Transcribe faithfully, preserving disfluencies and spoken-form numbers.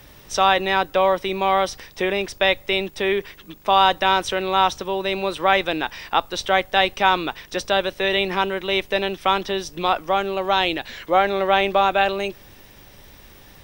Side now, Dorothy Morris, Tooting Spec, then two, Fire Dancer, and last of all then was Raven. Up the straight they come, just over thirteen hundred left, and in front is Rona Lorraine. Rona Lorraine by about a length.